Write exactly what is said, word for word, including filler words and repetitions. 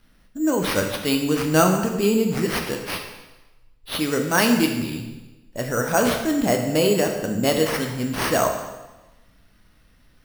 No such thing was known to be in existence. She reminded me that her husband had made up the medicine himself.